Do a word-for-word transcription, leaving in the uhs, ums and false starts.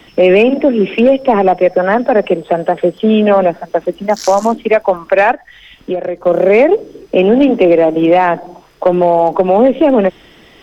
eventos y fiestas a la peatonal para que el santafesino o las santafesinas podamos ir a comprar y a recorrer en una integralidad. Como, como vos decías, bueno,